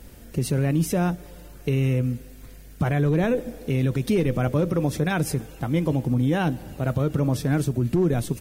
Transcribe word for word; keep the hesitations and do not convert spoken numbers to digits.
que se organiza eh, para lograr eh, lo que quiere, para poder promocionarse también como comunidad, para poder promocionar su cultura, su